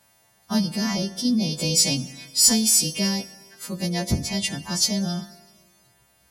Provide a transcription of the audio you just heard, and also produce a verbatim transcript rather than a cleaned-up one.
我而家喺堅尼地城西市街，附近有停車場泊車嗎？